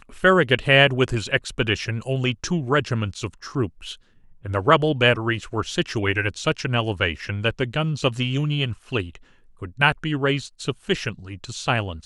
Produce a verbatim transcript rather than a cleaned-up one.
Farragut had with his expedition only two regiments of troops, and the rebel batteries were situated at such an elevation that the guns of the Union fleet could not be raised sufficiently to silence